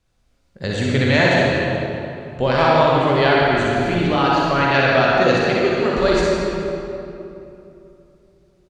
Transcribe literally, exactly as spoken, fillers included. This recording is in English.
As you can imagine. Boy, how long before the operators of feedlots find out about this? Maybe we can replace